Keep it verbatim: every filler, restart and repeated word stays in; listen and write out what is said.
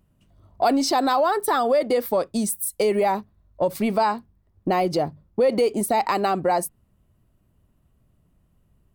Onitsha na one town wey dey for east area of River Niger wey dey inside Anambra State.